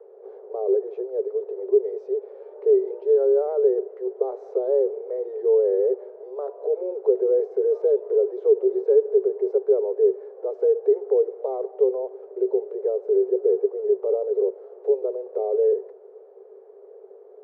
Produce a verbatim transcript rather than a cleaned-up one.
ma la glicemia degli ultimi due mesi, che in generale più bassa è meglio è, ma comunque deve essere sempre al di sotto di sette, perché sappiamo che da sette in poi partono le complicanze del diabete, quindi il parametro fondamentale